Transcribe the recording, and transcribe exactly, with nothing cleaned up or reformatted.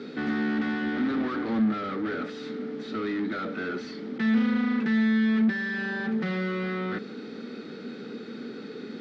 And then work on the riffs. So you got this.